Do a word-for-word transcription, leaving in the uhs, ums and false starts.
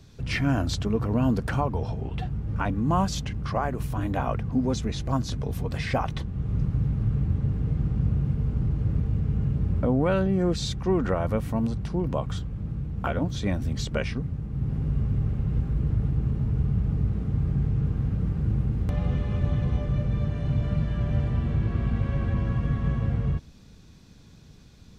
A chance to look around the cargo hold. I must try to find out who was responsible for the shot. A well-used screwdriver from the toolbox. I don't see anything special.